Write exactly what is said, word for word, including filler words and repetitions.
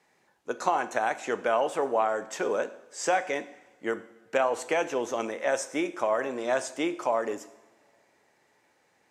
The contacts, your bells are wired to it. Second, your bell schedule's on the S D card, and the S D card is